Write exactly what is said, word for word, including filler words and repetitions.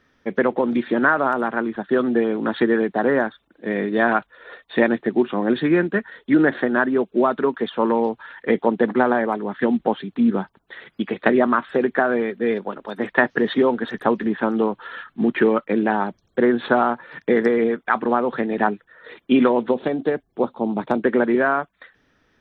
eh, pero condicionada a la realización de una serie de tareas, eh, ya sea en este curso o en el siguiente, y un escenario cuatro que solo eh, contempla la evaluación positiva y que estaría más cerca de, de, bueno, pues de esta expresión que se está utilizando mucho en la prensa eh, de aprobado general. Y los docentes, pues con bastante claridad,